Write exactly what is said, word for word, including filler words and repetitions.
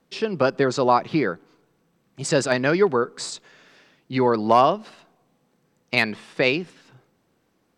but there's a lot here. He says, I know your works, your love and faith,